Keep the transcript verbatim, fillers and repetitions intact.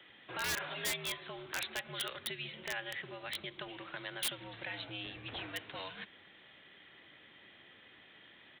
Barwne nie są aż tak może oczywiste, ale chyba właśnie to uruchamia naszą wyobraźnię i widzimy to